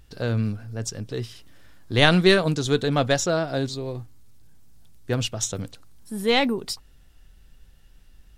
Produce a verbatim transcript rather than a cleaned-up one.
Ähm, letztendlich lernen wir und es wird immer besser, also wir haben Spaß damit. Sehr gut.